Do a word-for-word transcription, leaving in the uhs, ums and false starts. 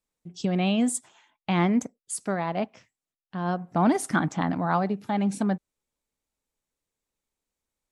Q and A's and sporadic uh, bonus content. And we're already planning some of